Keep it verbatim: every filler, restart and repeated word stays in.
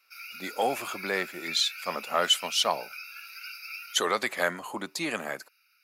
die overgebleven is van het huis van Saul, zodat ik hem goede tierenheid